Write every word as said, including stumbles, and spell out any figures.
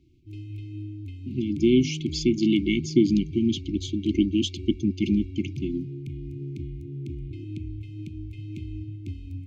Надеюсь, что все делегации знакомы с процедурой доступа к интернет-порталу.